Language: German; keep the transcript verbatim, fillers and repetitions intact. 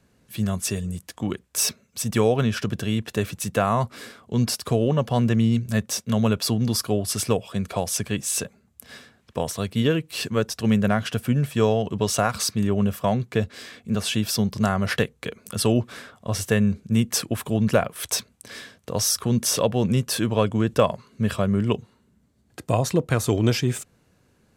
finanziell nicht gut. Seit Jahren ist der Betrieb defizitär und die Corona-Pandemie hat nochmal ein besonders grosses Loch in die Kasse gerissen. Die Basler Regierung wird darum in den nächsten fünf Jahren über sechs Millionen Franken in das Schiffsunternehmen stecken, so dass es dann nicht auf Grund läuft. Das kommt aber nicht überall gut an. Michael Müller. Die Basler Personenschiffe